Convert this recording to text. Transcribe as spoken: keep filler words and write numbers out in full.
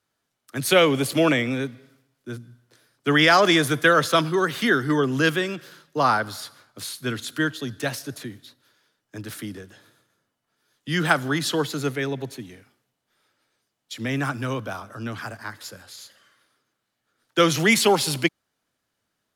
And so this morning, the, the, the reality is that there are some who are here who are living lives of, that are spiritually destitute and defeated. You have resources available to you that you may not know about or know how to access. Those resources